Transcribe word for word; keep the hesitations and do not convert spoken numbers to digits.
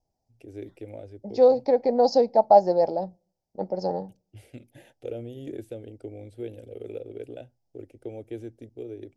que se quemó hace Yo poco. creo que no soy capaz de verla en persona. Para mí es también como un sueño, la verdad, verla, porque como que ese tipo de